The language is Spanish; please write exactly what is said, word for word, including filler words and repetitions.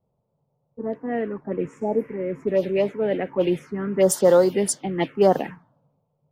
Trata de localizar y predecir el riesgo de la colisión de asteroides en la Tierra.